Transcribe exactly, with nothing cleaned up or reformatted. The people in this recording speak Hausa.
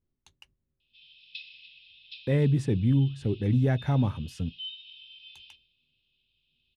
Ɗaya bisa biyu sau ɗari ya kama hamsin.